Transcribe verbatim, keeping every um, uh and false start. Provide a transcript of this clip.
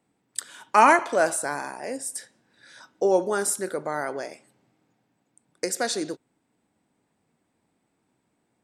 are plus sized or one Snicker bar away, especially the